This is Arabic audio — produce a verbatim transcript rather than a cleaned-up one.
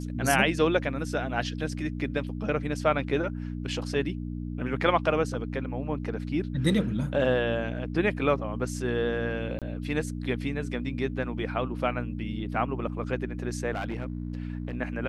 انا بالظبط. عايز اقول لك، انا ناس انا عشت ناس كتير جدا في القاهره، في ناس فعلا كده بالشخصيه دي. انا مش بتكلم عن القاهره بس، انا بتكلم عموما كتفكير. الدنيا كلها. آه الدنيا كلها طبعا، بس آه في ناس في ناس جامدين جدا وبيحاولوا فعلا بيتعاملوا بالاخلاقيات اللي انت لسه قايل عليها، ان احنا